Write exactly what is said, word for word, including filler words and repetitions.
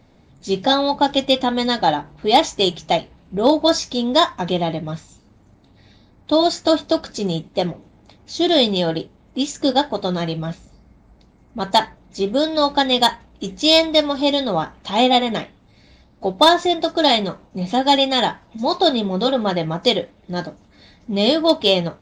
時間をかけて貯めながら増やしていきたい老後資金が挙げられます。投資と一口に言っても、種類によりリスクが異なります。また、自分のお金がいちえんでも減るのは耐えられない。ごパーセント くらいの値下がりなら元に戻るまで待てるなど、値動きへの